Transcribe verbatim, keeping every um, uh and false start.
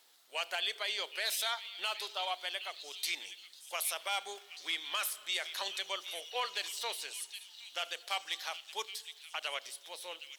watalipa hiyo pesa na tutawapeleka kotini, kwa sababu we must be accountable for all the resources that the public have put at our disposal